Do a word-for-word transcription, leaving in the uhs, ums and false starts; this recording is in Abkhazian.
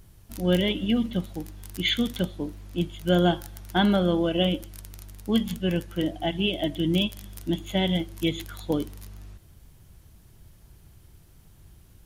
Уара иуҭаху, ишуҭаху иӡбала, амала уара уӡбарақәа ари адунеи мацара иазкхоит.